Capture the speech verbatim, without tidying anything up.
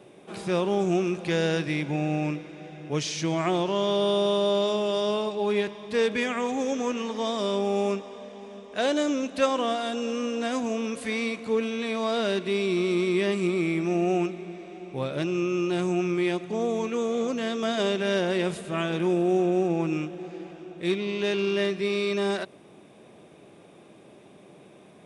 أكثرهم كاذبون والشعراء يتبعهم الغاوون ألم تر أنهم في كل واد يهيمون وأنهم يقولون ما لا يفعلون إلا الذين